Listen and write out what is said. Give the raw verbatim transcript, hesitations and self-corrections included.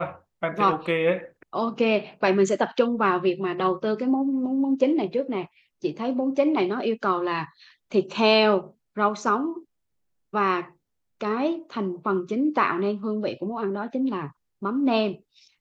em thấy Rồi, ok ấy. ok. Vậy mình sẽ tập trung vào việc mà đầu tư cái món món món chính này trước nè. Chị thấy món chính này nó yêu cầu là thịt heo, rau sống, và cái thành phần chính tạo nên hương vị của món ăn đó chính là mắm nêm.